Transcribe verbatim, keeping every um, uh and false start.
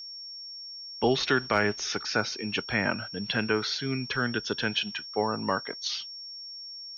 Bolstered by its success in Japan, Nintendo soon turned its attention to foreign markets.